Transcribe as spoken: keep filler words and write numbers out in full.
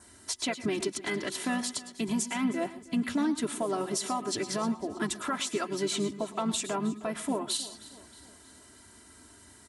checkmated, and at first, in his anger, inclined to follow his father's example and crush the opposition of Amsterdam by force.